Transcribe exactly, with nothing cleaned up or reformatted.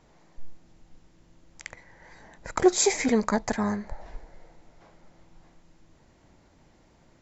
включи фильм катран